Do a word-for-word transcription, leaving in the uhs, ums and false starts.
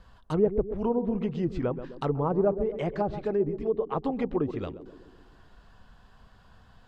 আমি একটা পুরনো দুর্গে গিয়েছিলাম আর মাঝরাতে একা সেখানে রীতিমতো আতঙ্কে পড়েছিলাম।